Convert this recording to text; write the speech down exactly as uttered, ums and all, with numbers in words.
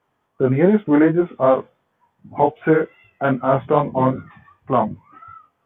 The nearest villages are Hopsay and Aston-on-Clun.